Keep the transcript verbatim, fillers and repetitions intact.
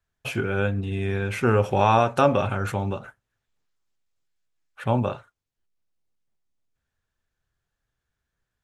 雪，你是滑单板还是双板？双板。